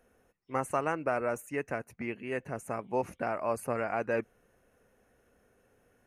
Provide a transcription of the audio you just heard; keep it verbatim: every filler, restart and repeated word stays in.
مثلاً بررسی تطبیقی تصوف در آثار ادبی